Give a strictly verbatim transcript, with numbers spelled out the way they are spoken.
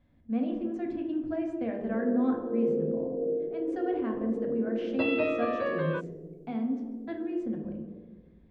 Many things are taking place there that are not reasonable, and so it happens that we are ashamed of such doings, and unreasonably.